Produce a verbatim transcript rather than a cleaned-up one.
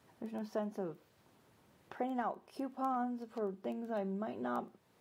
There's no sense of printing out coupons for things I might not